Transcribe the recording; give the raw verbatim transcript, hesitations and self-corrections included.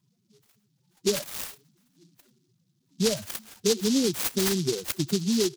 Yeah. Yeah. Let, let me explain this, because we are